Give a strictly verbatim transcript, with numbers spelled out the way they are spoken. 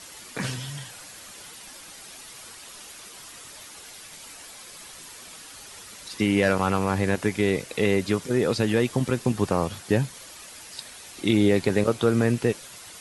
Sí, hermano, imagínate que eh, yo pedí, o sea, yo ahí compré el computador, ¿ya? Y el que tengo actualmente